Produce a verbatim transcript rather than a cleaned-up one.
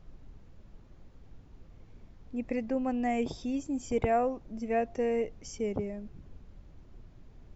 непридуманная хизнь сериал девятая серия